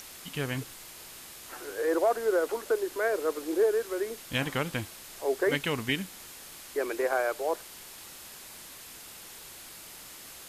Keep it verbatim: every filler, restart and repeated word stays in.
I kan vinde. Et rådyr, der er fuldstændig smaget, repræsenterer det et værdi? Ja, det gør det da. Okay. Hvad gjorde du ved det? Jamen, det har jeg bort.